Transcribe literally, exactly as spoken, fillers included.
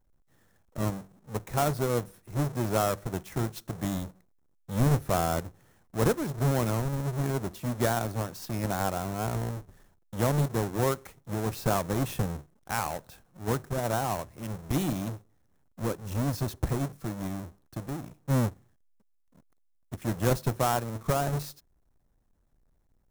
um, because of his desire for the church to be unified, whatever's going on in here that you guys aren't seeing eye to eye on, y'all need to work your salvation out, work that out, and be what Jesus paid for you to be. Mm. If you're justified in Christ,